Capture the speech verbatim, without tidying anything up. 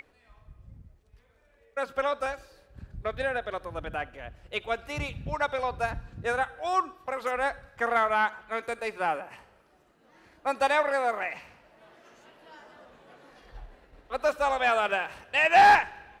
Unes pelotes no tiraré pelotes de petanca. I quan tiri una pelota, hi haurà una persona que raurà. No entendeix nada. No enteneu res de res. On està la meva dona? Nena!